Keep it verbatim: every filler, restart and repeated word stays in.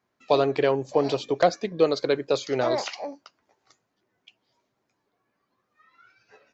Poden crear un fons estocàstic d'ones gravitacionals.